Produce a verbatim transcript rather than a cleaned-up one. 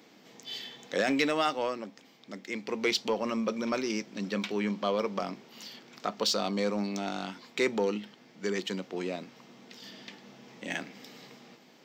Kaya ang ginawa ko, nag, nag-improvise po ako ng bag na maliit. Nandiyan po yung power bank. Tapos uh, merong uh, cable, diretso na po yan. Yan.